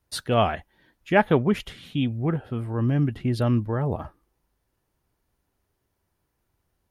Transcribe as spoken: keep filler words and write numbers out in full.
sky. Jacka wished he would have remembered his umbrella.